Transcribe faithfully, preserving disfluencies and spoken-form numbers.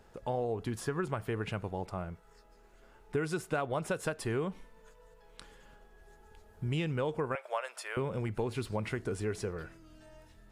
Oh, dude, Sivir's my favorite champ of all time. There's this that one set set two. Me and Milk were ranked one and two, and we both just one tricked Azir Sivir.